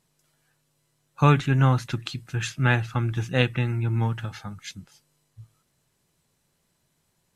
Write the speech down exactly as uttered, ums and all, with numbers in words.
Hold your nose to keep the smell from disabling your motor functions.